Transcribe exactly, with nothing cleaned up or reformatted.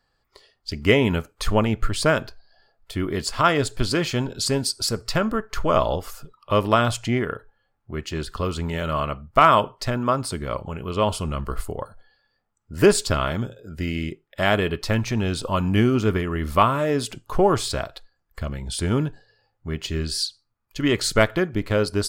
It's a gain of twenty percent to its highest position since September twelfth of last year, which is closing in on about ten months ago when it was also number four. This time, the added attention is on news of a revised core set coming soon, which is to be expected because this